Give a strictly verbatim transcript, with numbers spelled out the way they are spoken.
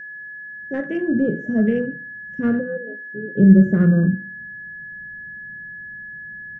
Nothing beats having Kamameshi in the summer.